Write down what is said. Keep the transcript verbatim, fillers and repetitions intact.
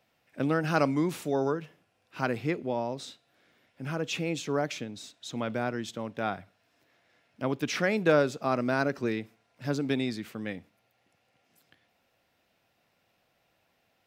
and learn how to move forward, how to hit walls, and how to change directions so my batteries don't die. Now, what the train does automatically hasn't been easy for me.